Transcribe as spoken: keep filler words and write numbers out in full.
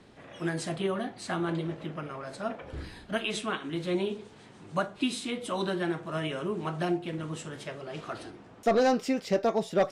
उनासाठी वटा सामान्यमा त्रिपन्न वटा छ र यसमा हामीले चाहिँ नि बत्तीस सय चौध जना प्रहरीहरू मतदान केन्द्रको सुरक्षाको लागि खट्छन्। संवेदनशील क्षेत्रको सुरक्षा